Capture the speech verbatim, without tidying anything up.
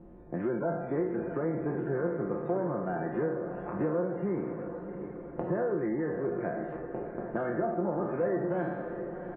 and to investigate the strange disappearance of the former manager, Dylan Keene. Terry Lee is with Patty. Now, in just a moment, today's event.